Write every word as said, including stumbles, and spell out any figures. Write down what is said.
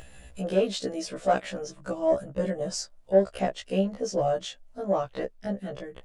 Engaged in these reflections of gall and bitterness, old Ketch gained his lodge, unlocked it, and entered.